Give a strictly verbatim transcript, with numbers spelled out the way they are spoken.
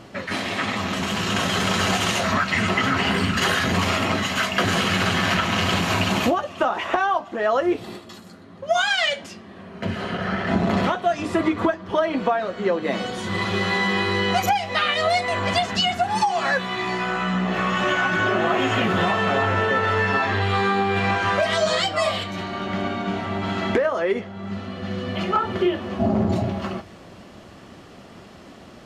What the hell, Bailey? What? I thought you said you quit playing violent video games. This ain't violent, it's just Gears of War! Why do you think not I love it! Billy? I love you.